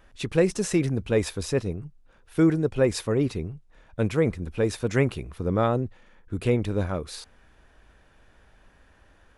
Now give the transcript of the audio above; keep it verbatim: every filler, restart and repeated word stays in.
She placed a seat in the place for sitting, food in the place for eating, and drink in the place for drinking for the man who came to the house.